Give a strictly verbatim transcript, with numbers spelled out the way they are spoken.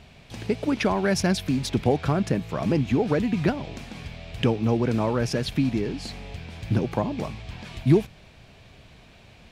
Pick which R S S feeds to pull content from and you're ready to go. Don't know what an R S S feed is? No problem. You'll